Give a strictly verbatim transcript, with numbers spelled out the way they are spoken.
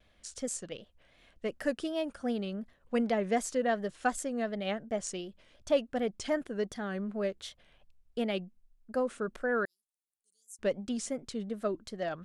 Elasticity. That cooking and cleaning, when divested of the fussing of an Aunt Bessie, take but a tenth of the time which, in a Gopher Prairie, it is but decent to devote to them.